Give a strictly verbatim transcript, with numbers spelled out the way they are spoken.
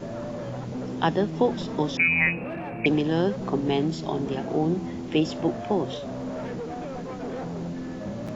Other folks also had similar comments on their own Facebook posts.